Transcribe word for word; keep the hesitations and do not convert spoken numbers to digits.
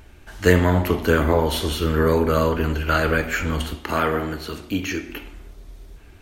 They mounted their horses and rode out in the direction of the pyramids of Egypt.